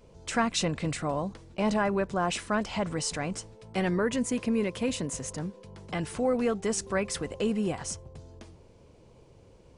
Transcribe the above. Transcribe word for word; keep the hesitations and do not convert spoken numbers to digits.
traction control, anti-whiplash front head restraints, an emergency communication system, and four-wheel disc brakes with A B S.